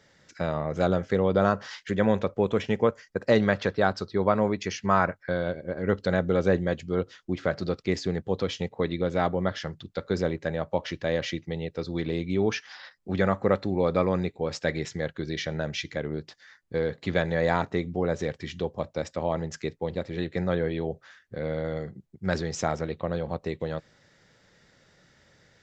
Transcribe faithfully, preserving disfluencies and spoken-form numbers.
az ellenfél oldalán, és ugye mondtad Potosnyikot, tehát egy meccset játszott Jovanovic, és már rögtön ebből az egy meccsből úgy fel tudott készülni Potosnyik, hogy igazából meg sem tudta közelíteni a paksi teljesítményét az új légiós, ugyanakkor a túloldalon Nikolst egész mérkőzésen nem sikerült kivenni a játékból, ezért is dobhatta ezt a harminckét pontját, és egyébként nagyon jó mezőny százaléka, nagyon hatékonyan